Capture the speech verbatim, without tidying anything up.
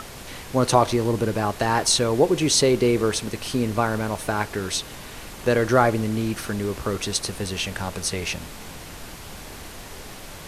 I want to talk to you a little bit about that. So what would you say, Dave, are some of the key environmental factors that are driving the need for new approaches to physician compensation?